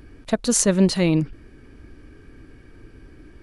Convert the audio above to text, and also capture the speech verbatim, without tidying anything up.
Chapter seventeen.